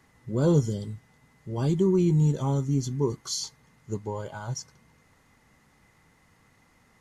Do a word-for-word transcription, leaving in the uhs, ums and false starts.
“Well, then, why do we need all these books?” the boy asked.